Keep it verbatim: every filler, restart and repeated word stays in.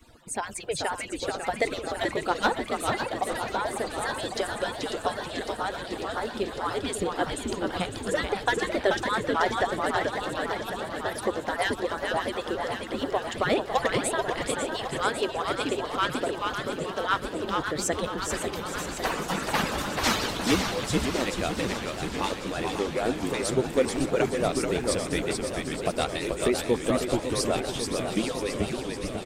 सांसी में सांसी में बदल ने को कहा आवाज में जब बंदी और ये तो बात की भाई के फायदे से अब इस में है असल में तर्जमान आज तक आज को बताया कि हम वाहिदे के लिए नहीं पहुंच पाए और ऐसा कैसे ईमान के वाहिदे के हाथ पर इख्तिलाफ नहीं कर सके ये हमारे प्रोग्राम फेसबुक पर भी बराबर देख सकते हैं पता है फेसबुक डॉट कॉम स्लैश